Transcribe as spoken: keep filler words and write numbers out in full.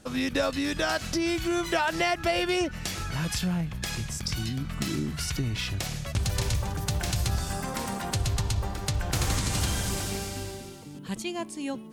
w w w dot t groove dot net, baby. That's right, it's T Groove Station.はちがつよっ